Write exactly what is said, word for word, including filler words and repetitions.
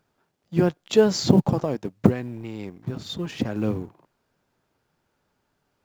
You are just so caught up with the brand name. You're so shallow.